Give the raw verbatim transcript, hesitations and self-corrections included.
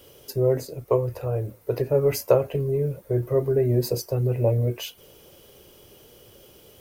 It's words up over time, but if I were starting new, I would probably use a standard language.